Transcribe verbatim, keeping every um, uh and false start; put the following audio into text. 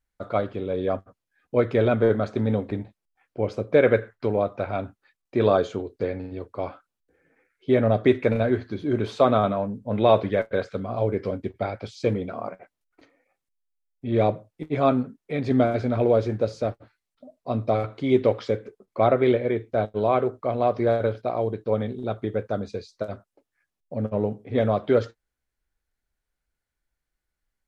kaikille ja oikein lämpimästi minunkin puolesta tervetuloa tähän tilaisuuteen, joka hienona pitkänä yhdys, yhdyssanana on, on laatujärjestelmä auditointipäätösseminaari. Ja ihan ensimmäisenä haluaisin tässä antaa kiitokset Karville erittäin laadukkaan laatujärjestelmän auditoinnin läpivetämisestä. On ollut hienoa työskentelyä